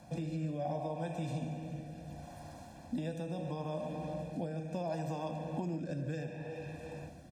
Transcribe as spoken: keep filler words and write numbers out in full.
وعظمته ليتدبر ويتعظ أولو الألباب.